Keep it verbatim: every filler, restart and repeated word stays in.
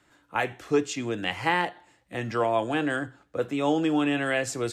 I'd put you in the hat and draw a winner, but the only one interested was